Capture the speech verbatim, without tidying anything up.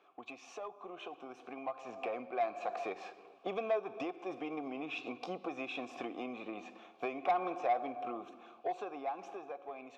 which is so crucial to the Springboks' game plan success. Even though the depth has been diminished in key positions through injuries, the incumbents have improved. Also, the youngsters that were in his